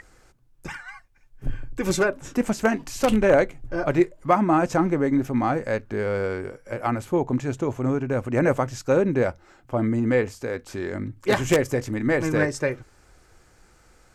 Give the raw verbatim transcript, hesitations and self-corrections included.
Det forsvandt. Det forsvandt sådan der, ikke? Ja. Og det var meget tankevækkende for mig, at, øh, at Anders Fogh kom til at stå for noget af det der, fordi han har faktisk skrevet den der fra en minimalstat til, øh, ja. socialstat til minimalstat. minimalstat.